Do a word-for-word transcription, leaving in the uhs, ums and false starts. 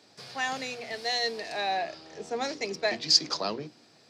clowning and then uh, some other things. But did you see clowning?